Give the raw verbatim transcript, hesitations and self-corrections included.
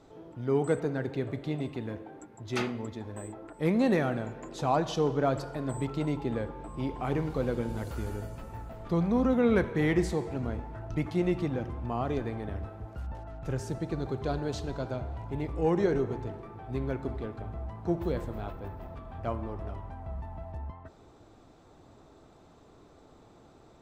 ലോകത്തെ നടുക്കിയ bikini killer jail മോചിതനായി. എങ്ങനെയാണ് ചാൾസ് ശോഭരാജ് എന്ന ബിക്കിനി കില്ലർ ഈ അരും കൊലകൾ നടത്തിയത്? തൊണ്ണൂറുകളിലെ പേടി സ്വപ്നമായി ബിക്കിനി കില്ലർ മാറിയതെങ്ങനെയാണ്? ത്രസിപ്പിക്കുന്ന കുറ്റാന്വേഷണ കഥ ഇനി ഓഡിയോ രൂപത്തിൽ നിങ്ങൾക്കും കേൾക്കാം. കുക്കു എഫ് എം ആപ്പിൽ ഡൗൺലോഡ് നൗ.